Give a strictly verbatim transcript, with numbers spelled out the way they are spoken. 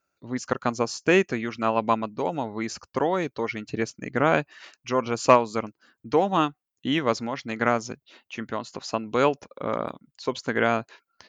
Выиск Арканзас Стейта, Южная Алабама дома, выиск Трои, тоже интересная игра, Джорджия Саузерн дома и, возможно, игра за чемпионство в Сан Белт. Собственно говоря,